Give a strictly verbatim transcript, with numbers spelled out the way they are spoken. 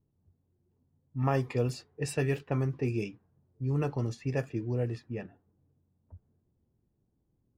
Michaels es abiertamente gay y una conocida figura lesbiana.